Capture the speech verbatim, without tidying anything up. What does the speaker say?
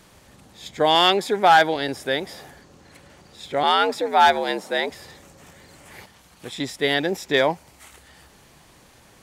Strong survival instincts. Strong survival instincts. But she's standing still.